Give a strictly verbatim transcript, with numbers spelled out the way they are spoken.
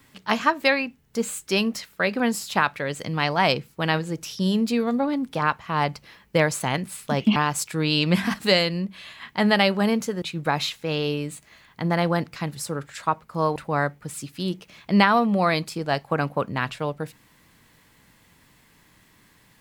I have very distinct fragrance chapters in my life. When I was a teen, do you remember when Gap had their scents, like Grass Dream, Heaven? And then I went into the Rush phase, and then I went kind of sort of tropical toward Pacifique, and now I'm more into like quote-unquote natural perfume.